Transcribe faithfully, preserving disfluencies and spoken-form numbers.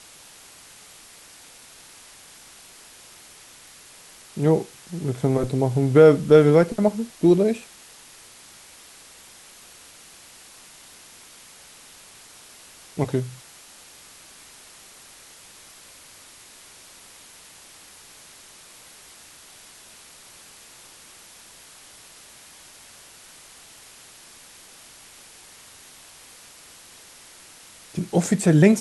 Jo, wir können weitermachen. Wer, wer will weitermachen? Du oder ich? Okay. Den offiziell längsten